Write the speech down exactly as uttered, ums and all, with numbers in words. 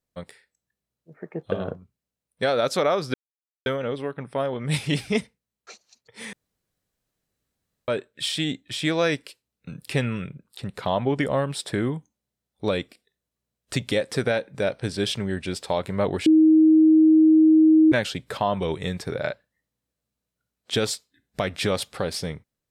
I forget that. Um, yeah, that's what I was doing. It was working fine with me. But she she like can can combo the arms too, like to get to that that position we were just talking about, where she can actually combo into that just by just pressing